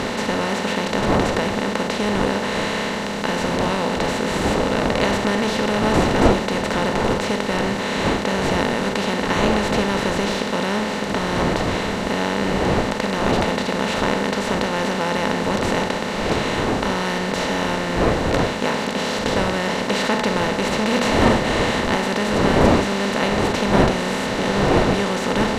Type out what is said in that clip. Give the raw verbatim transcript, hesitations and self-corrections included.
wer weiß, wahrscheinlich darf man das gar nicht mehr importieren oder, also wow, das ist äh, erstmal nicht, oder was, ich weiß nicht, ob die jetzt gerade produziert werden, das ist ja wirklich ein eigenes Thema für sich, oder? Und ähm, genau, ich könnte dir mal schreiben, interessanterweise war der an WhatsApp und ähm, ja, ich glaube, ich schreibe dir mal, wie es ihm geht. Also das ist mal sowieso ein ganz eigenes Thema, dieses Virus, oder?